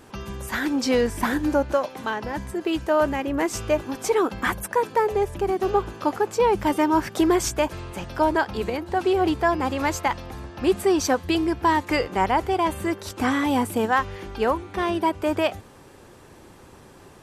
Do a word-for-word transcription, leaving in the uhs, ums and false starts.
さんじゅうさんどと真夏日となりまして、もちろん暑かったんですけれども心地よい風も吹きまして、絶好のイベント日和となりました。三井ショッピングパーク奈良テラス北綾瀬はよんかい建てで